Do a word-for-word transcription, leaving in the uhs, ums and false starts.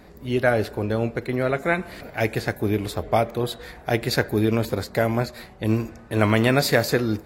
Ir a esconder un pequeño alacrán, hay que sacudir los zapatos, hay que sacudir nuestras camas. En, en la mañana se hace el